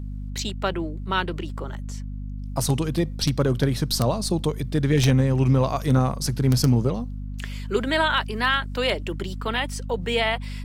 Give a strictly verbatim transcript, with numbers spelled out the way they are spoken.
případů má dobrý konec. A jsou to i ty případy, o kterých jsi psala? Jsou to i ty dvě ženy, Ludmila a Ina, se kterými jsi mluvila? Ludmila a Ina, to je dobrý konec. Obě